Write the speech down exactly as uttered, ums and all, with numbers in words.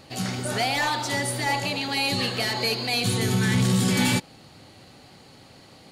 They all just suck anyway, we got Big Mason.